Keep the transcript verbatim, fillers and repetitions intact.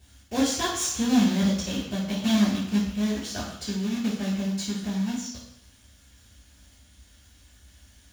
Or stop still and meditate like the hammer you compare yourself to if I go too fast.